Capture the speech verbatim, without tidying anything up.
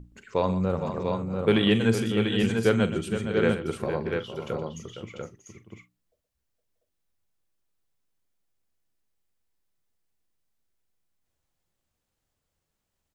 Türk falan dinlerim falan. Böyle yeni nesil böyle yeni nesil ne diyorsun? Müzikleri raptir falan. Raptir falan.